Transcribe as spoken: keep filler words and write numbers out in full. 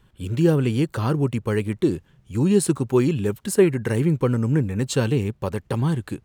இந்தியாவுலயே car ஓட்டி பழகிட்டு யுஎஸ்ஸுக்கு போயி லெஃப்ட் சைடு டிரைவிங் பண்ணனும்னு நெனச்சாலே பதட்டமா இருக்கு.